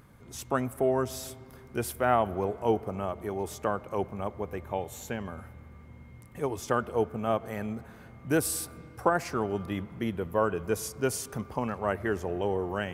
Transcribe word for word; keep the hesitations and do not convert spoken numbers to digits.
spring force, this valve will open up. It will start to open up what they call simmer. It will start to open up, and this pressure will be diverted. This, this component right here is a lower range.